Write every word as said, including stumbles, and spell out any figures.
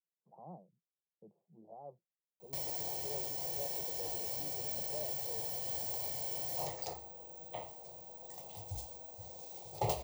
time. It's we have basically four weeks left of the regular season in the playoffs. So